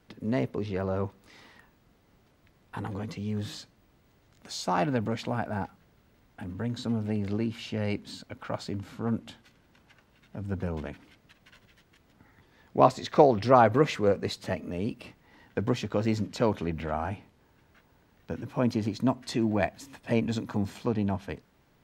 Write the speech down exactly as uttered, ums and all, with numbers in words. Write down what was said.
Naples yellow, and I'm going to use the side of the brush like that and bring some of these leaf shapes across in front of the building. Whilst it's called dry brushwork, this technique, the brush of course isn't totally dry, but the point is it's not too wet, the paint doesn't come flooding off it.